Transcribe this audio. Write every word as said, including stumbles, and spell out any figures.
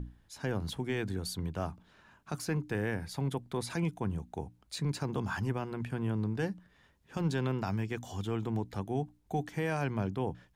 사연 소개해드렸습니다. 학생 때 성적도 상위권이었고 칭찬도 많이 받는 편이었는데 현재는 남에게 거절도 못하고 꼭 해야 할 말도